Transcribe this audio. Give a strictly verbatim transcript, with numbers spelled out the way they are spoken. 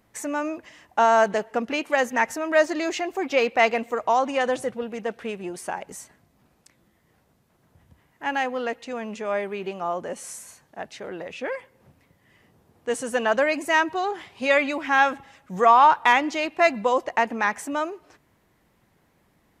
maximum, uh, the complete res maximum resolution for JPEG, and for all the others, it will be the preview size. And I will let you enjoy reading all this at your leisure. This is another example. Here you have RAW and JPEG both at maximum